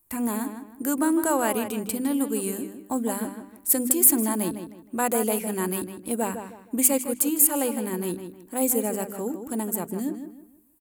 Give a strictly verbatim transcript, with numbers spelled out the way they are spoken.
नोंथाङा गोबां गावारि दिन्थिनो लुगैयो, अब्ला सोंथि सोंनानै, बादायलायहोनानै एबा बिसायख'थि सालायहोनानै रायजो राजाखौ फोनांजाबनो